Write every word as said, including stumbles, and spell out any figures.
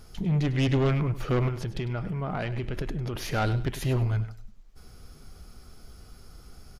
Individuen und Firmen sind demnach immer eingebettet in sozialen Beziehungen.